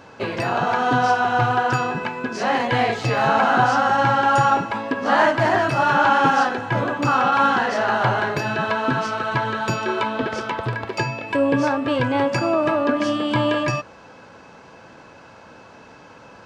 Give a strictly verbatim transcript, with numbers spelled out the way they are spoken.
तुम बिन कोई